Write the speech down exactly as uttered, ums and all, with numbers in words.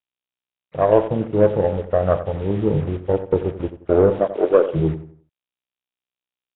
Daraufhin kehrte er mit seiner Familie in die Volksrepublik Polen nach Oberschlesien.